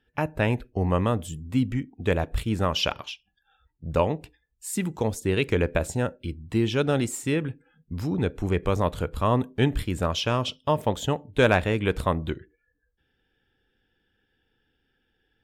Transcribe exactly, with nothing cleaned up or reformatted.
atteinte au moment du début de la prise en charge. Donc, si vous considérez que le patient est déjà dans les cibles, vous ne pouvez pas entreprendre une prise en charge en fonction de la règle trente-deux.